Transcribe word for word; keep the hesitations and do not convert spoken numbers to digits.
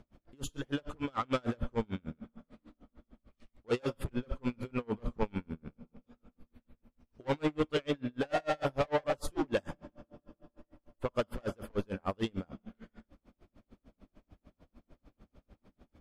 يصلح لكم أعمالكم ويغفر لكم ذنوبكم ومن يطع الله ورسوله فقد فاز فوزا عظيما.